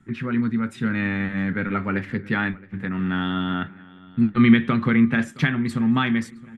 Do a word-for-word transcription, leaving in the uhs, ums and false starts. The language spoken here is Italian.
principale motivazione per la quale effettivamente non, non mi metto ancora in testa, cioè non mi sono mai messo